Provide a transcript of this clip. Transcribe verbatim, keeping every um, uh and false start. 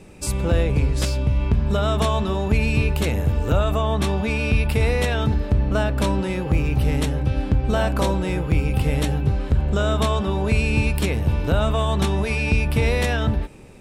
Place. Love on the weekend, love on the weekend, like only we can, like only we can. Love on the weekend, love on the weekend.